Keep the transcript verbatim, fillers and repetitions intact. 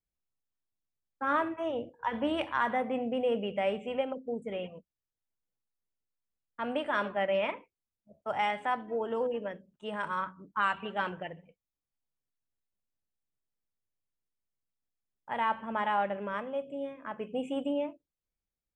काम नहीं, अभी आधा दिन भी नहीं बीता, इसीलिए मैं पूछ रही हूँ। हम भी काम कर रहे हैं, तो ऐसा बोलो ही मत कि हाँ आ- आप ही काम करते। और आप हमारा ऑर्डर मान लेती हैं, आप इतनी सीधी हैं।